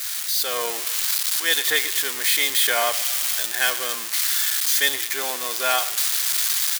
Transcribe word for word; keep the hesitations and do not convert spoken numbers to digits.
So we had to take it to a machine shop and have them finish drilling those out.